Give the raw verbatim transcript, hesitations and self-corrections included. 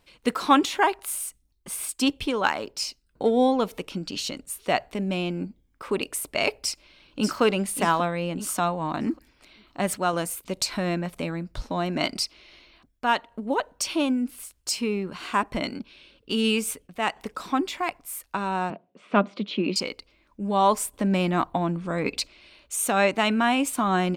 The contracts stipulate all of the conditions that the men could expect, including salary and so on, as well as the term of their employment. But what tends to happen is that the contracts are substituted whilst the men are en route. So they may sign